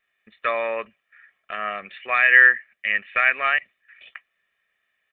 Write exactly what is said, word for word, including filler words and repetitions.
installed um, slider and side light.